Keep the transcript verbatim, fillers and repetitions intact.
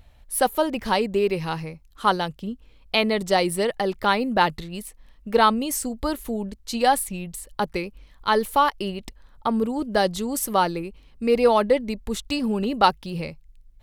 ਸਫ਼ਲ ਦਿਖਾਈ ਦੇ ਰਿਹਾ ਹੈ, ਹਾਲਾਂਕਿ ਐਨਰਜਾਈਜ਼ਰ ਅਲਕਾਈਨ ਬੈਟਰੀਜ਼, ਗ੍ਰਾਮੀ ਸੁਪਰ ਫੂਡ ਚਿਆ ਸੀਡਜ਼ ਅਤੇ ਅਲਫਾ ਏਟ ਅਮਰੂਦ ਦਾ ਜੂਸ ਵਾਲੇ ਮੇਰੇ ਆਰਡਰ ਦੀ ਪੁਸ਼ਟੀ ਹੋਣੀ ਬਾਕੀ ਹੈ